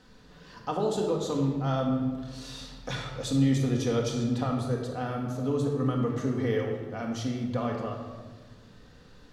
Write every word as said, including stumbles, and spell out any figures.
I've also got some um, some news for the church in terms that um, for those that remember Prue Hale, um, she died last